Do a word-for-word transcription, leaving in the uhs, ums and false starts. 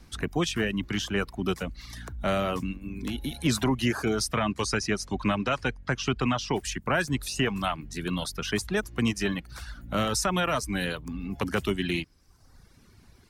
почве, они пришли откуда-то э, из других стран по соседству к нам, да, так, так что это наш общий праздник, всем нам девяносто шесть лет в понедельник. Э, самые разные подготовили